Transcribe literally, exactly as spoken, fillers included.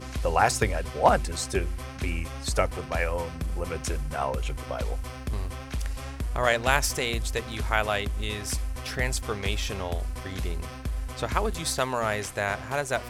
the last thing I'd want is to be stuck with my own limited knowledge of the Bible. Hmm. All right, last stage that you highlight is transformational reading. So how would you summarize that? How does that